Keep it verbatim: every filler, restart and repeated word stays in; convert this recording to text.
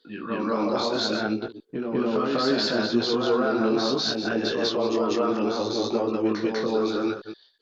around the house, and you know, the Far East said this was a random house, and this one was a random house, now that will be closed, and